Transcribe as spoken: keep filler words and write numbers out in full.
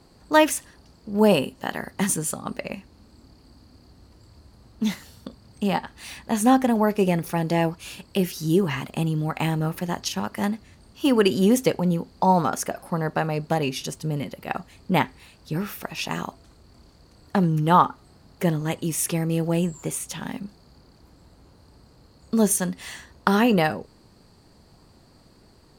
Life's way better as a zombie. Yeah, that's not gonna work again, friendo. If you had any more ammo for that shotgun, you would have used it when you almost got cornered by my buddies just a minute ago. Nah, you're fresh out. I'm not gonna let you scare me away this time. Listen, I know.